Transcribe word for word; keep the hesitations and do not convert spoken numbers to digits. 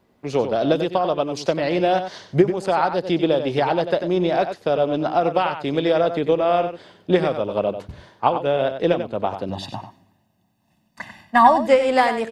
جودة الذي طالب المجتمعين بمساعدة بلاده على تأمين أكثر من أربعة مليارات دولار لهذا الغرض. عودة إلى متابعة النشرة. نعود إلى